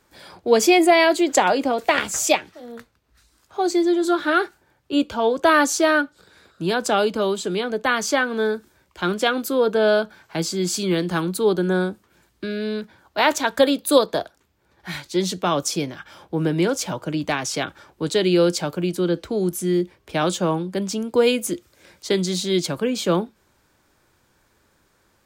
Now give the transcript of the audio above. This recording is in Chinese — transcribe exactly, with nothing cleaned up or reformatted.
我现在要去找一头大象。嗯，后先生就说，哈，一头大象？你要找一头什么样的大象呢？糖浆做的还是杏仁糖做的呢？嗯，我要巧克力做的。哎，真是抱歉啊，我们没有巧克力大象，我这里有巧克力做的兔子、瓢虫跟金龟子，甚至是巧克力熊。